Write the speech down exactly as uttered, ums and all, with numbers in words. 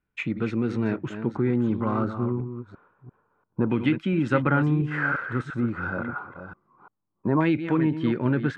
či bezmezné uspokojení bláznů, nebo dětí zabraných do svých her. Nemají ponětí o nebezpečí